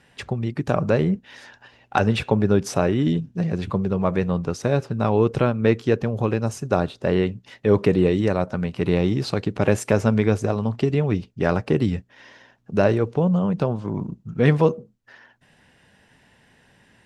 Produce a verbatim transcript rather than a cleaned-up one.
comigo e tal. Daí a gente combinou de sair, daí a gente combinou uma vez não deu certo, e na outra meio que ia ter um rolê na cidade. Daí eu queria ir, ela também queria ir, só que parece que as amigas dela não queriam ir, e ela queria. Daí eu, pô, não, então vem, vo-